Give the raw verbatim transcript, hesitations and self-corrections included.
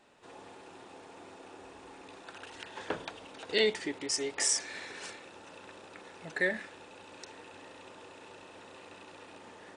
eight fifty-six. Okay.